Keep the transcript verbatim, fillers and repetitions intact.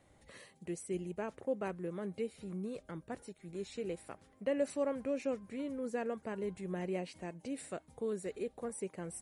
de célibat probablement définie en particulier chez les femmes. Dans le forum d'aujourd'hui, nous allons parler du mariage tardif, causes et conséquences.